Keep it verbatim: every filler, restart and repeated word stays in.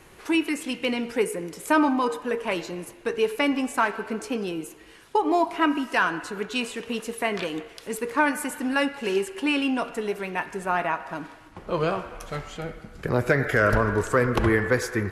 previously been imprisoned, some on multiple occasions, but the offending cycle continues. What more can be done to reduce repeat offending, as the current system locally is clearly not delivering that desired outcome? Oh well, thanks. Can I thank uh, my honourable friend? We're investing